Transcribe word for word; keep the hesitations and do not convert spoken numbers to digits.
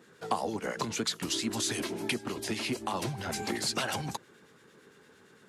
Ahora con su exclusivo serum que protege aún antes para un...